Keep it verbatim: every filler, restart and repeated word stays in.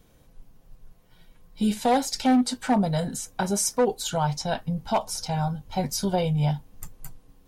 He first came to prominence as a sportswriter in Pottstown, Pennsylvania.